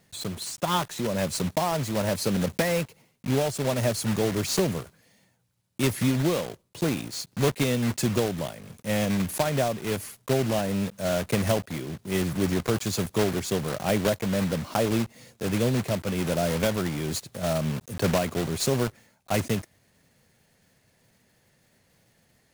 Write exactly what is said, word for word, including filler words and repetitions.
some stocks, you want to have some bonds, you want to have some in the bank, you also want to have some gold or silver. If you will, please look into Goldline and find out if Goldline uh, can help you with, with your purchase of gold or silver. I recommend them highly. They're the only company that I have ever used um, to buy gold or silver. I think